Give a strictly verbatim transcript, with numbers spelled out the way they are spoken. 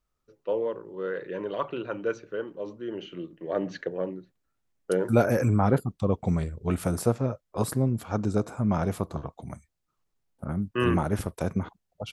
تتطور، ويعني العقل الهندسي، فاهم قصدي؟ مش المهندس كمهندس، فاهم؟ لا، المعرفة التراكمية والفلسفة أصلا في حد ذاتها معرفة تراكمية. تمام، امم. المعرفة بتاعتنا إحنا